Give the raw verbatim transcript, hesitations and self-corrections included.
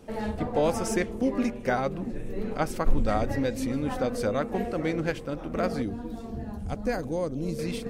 que possa ser publicado às faculdades de medicina no estado do Ceará, como também no restante do Brasil. Até agora não existe